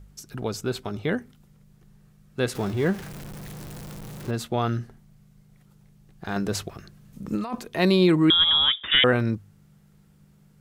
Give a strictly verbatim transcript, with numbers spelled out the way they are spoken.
It was this one here, this one here, this one, and this one. Not any re- and